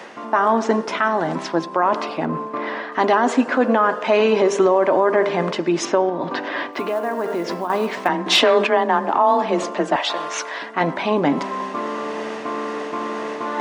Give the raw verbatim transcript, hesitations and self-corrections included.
thousand talents was brought to him. And as he could not pay, his Lord ordered him to be sold, together with his wife and children and all his possessions, and payment